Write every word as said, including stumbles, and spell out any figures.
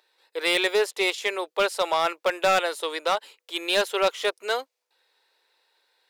Railway station उप्पर समान भंडारण सुविधां किन्नियां सुरक्षत न?